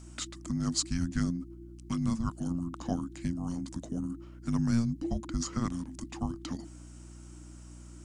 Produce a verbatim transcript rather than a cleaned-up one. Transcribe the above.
The Nevsky again. Another armored car came around the corner, and a man poked his head out of the turret telephone.